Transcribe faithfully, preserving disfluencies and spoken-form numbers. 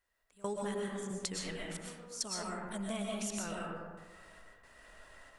The old man listened to him, sorrow, and then he spoke.